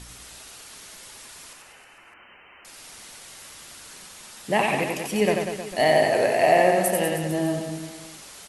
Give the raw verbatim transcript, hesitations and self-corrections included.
لا حاجات كتيرة. آه آه مثلا